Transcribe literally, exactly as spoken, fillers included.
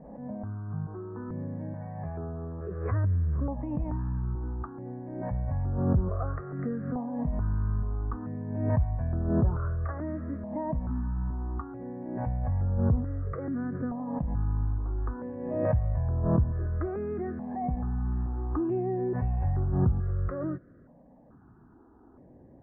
Ich hab's probiert, so oft gewollt, doch alte Schatten sind immer dort. Jedes Feld, hier gut.